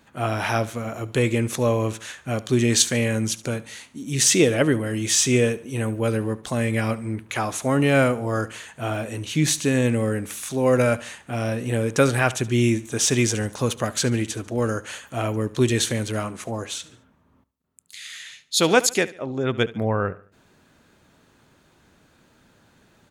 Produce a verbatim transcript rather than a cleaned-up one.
uh, have a, a big inflow of uh, Blue Jays fans, but you see it everywhere. You see it, you know, whether we're playing out in California or uh, in Houston or in Florida. Uh, you know, it doesn't have to be the cities that are in close proximity to the border uh, where Blue Jays fans are out in force. So let's get a little bit more